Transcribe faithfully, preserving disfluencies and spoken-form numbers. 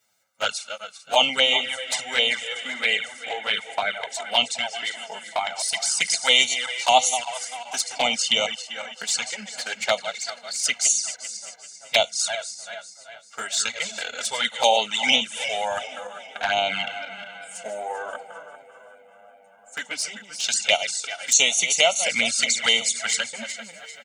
That's, that's one wave, two wave, three wave, four wave, five wave. So one, two, three, four, five, six. Six waves past this point here per second. So it travels like six hertz per second. That's what we call the unit for um, for frequency, which is hertz. If you say six hertz, that means six waves per second.